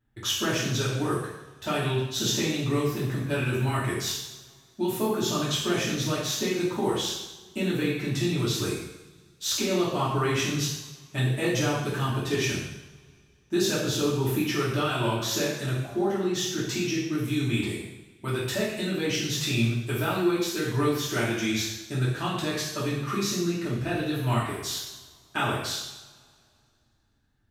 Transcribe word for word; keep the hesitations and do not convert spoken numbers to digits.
Expressions at Work, titled Sustaining Growth in Competitive Markets, will focus on expressions like stay the course, innovate continuously, scale up operations, and edge out the competition. This episode will feature a dialogue set in a quarterly strategic review meeting, where the Tech Innovations team evaluates their growth strategies in the context of increasingly competitive markets. Alex.